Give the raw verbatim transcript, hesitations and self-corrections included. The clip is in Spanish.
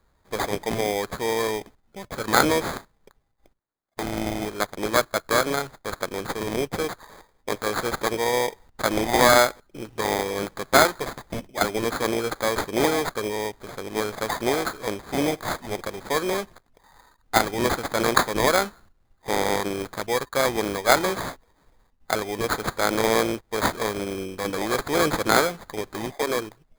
pues son como ocho, ocho hermanos, y la familia paterna pues también son muchos, entonces tengo familia no, en total, pues algunos son de Estados Unidos, tengo pues familia de Estados Unidos, en Phoenix y en California, algunos están en Sonora, en Caborca y en Nogales, algunos están en, pues, en donde vives tú, en Ensenada, como te dije, en el